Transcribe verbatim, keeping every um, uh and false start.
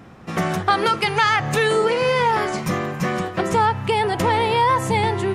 I'm looking right through it. I'm stuck in the twentieth century.